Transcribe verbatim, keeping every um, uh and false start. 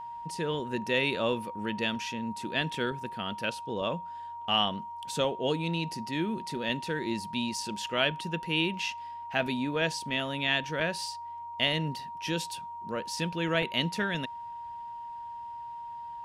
until the day of redemption to enter the contest below. Um, so all you need to do to enter is be subscribed to the page, have a U S mailing address, and just write, simply write enter in the